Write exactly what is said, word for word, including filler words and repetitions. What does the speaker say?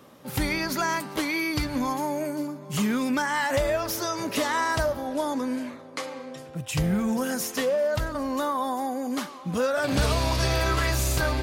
Feels like being home. You might have some kind of a woman, but you are still alone. But I know